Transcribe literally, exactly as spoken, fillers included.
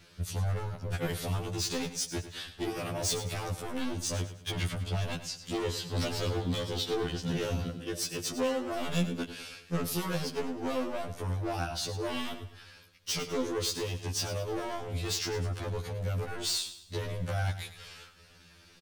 in Florida, I'm very fond of the States, but being that I'm also in California, it's like two different planets. Yes, well that's a whole nother story, isn't it? Yeah, it's, it's well run, but you know, Florida has been well run for a while, so Ron took over a state that's had a long history of Republican governors, dating back